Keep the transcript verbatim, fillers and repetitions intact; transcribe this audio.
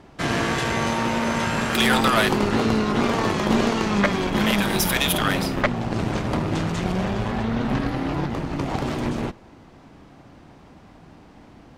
Clear on the right. The leader has finished the race.